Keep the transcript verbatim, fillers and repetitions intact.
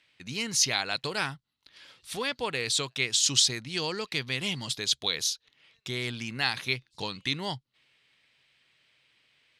obediencia a la Torá, fue por eso que sucedió lo que veremos después, que el linaje continuó.